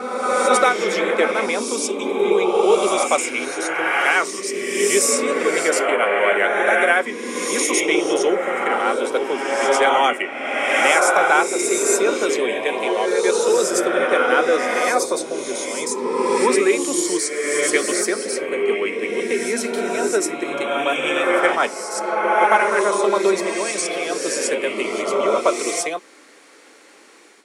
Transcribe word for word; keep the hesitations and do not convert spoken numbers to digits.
Os dados de internamentos incluem todos os pacientes com casos de síndrome respiratória aguda grave e suspeitos ou confirmados da covid dezenove. Nesta data, seiscentas e oitenta e nove pessoas estão internadas nestas condições nos leitos SUS, sendo cento e cinquenta e oito em U T Is e quinhentas e trinta e uma em enfermarias. O Paraná já soma dois milhões quinhentos e setenta e dois mil quatrocentos